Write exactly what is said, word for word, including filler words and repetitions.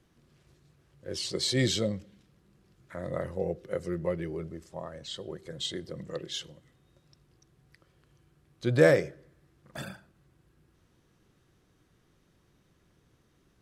It's the season, and I hope everybody will be fine so we can see them very soon. Today,